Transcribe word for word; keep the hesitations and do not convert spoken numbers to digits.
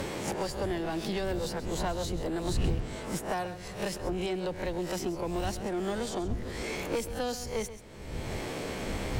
puesto en el banquillo de los acusados y tenemos que estar respondiendo preguntas incómodas, pero no lo son. Estos... Est